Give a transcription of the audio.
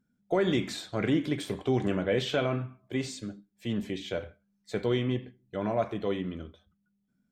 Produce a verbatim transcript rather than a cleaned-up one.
Kolliks on riiklik struktuur nimega Echelon, Prism, Finfisher. See toimib ja on alati toiminud.